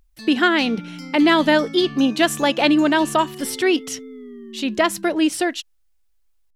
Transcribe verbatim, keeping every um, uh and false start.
behind, and now they'll eat me just like anyone else off the street. She desperately searched